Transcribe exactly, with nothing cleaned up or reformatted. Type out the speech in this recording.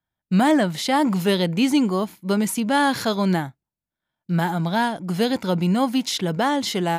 מה לבשה גברת דיזינגוף במסיבה האחרונה? מה אמרה גברת רבינוביץ' לבעל שלה